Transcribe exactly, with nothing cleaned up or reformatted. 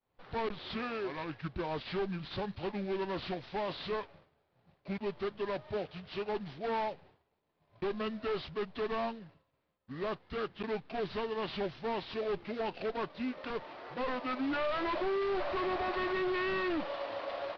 Passez à la récupération, mille cent à nouveau dans la surface. Coup de tête de la porte une seconde fois. De Mendes maintenant. La tête, le Cosa de la surface, retour acrobatique. Balle déviée, le but de Balle déviée.